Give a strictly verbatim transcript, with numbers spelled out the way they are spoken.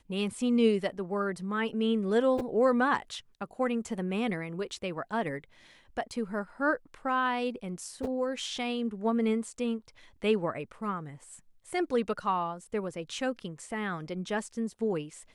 Nancy knew that the words might mean little or much, according to the manner in which they were uttered, but to her hurt pride and sore, shamed woman instinct, they were a promise. Simply because there was a choking sound in Justin's voice